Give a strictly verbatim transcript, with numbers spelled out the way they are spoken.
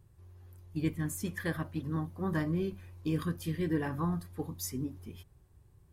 Il est ainsi très rapidement condamné et retiré de la vente pour obscénité.